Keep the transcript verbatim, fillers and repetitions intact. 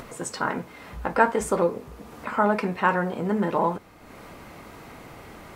this time. I've got this little harlequin pattern in the middle.